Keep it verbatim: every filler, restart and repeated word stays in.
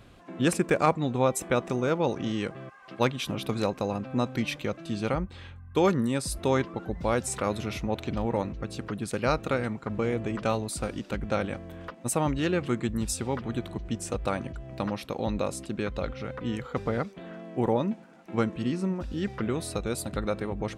Если ты апнул двадцать пятый левел и логично, что взял талант на тычки от тизера, то не стоит покупать сразу же шмотки на урон по типу Дизолятора, МКБ, Дейдалуса и так далее. На самом деле выгоднее всего будет купить Сатаник, потому что он даст тебе также и ХП, урон, вампиризм и плюс, соответственно, когда ты его будешь